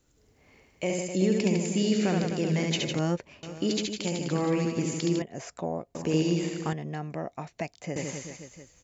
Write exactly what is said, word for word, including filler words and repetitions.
As you can see from the image above, each category is given a score based on a number of factors.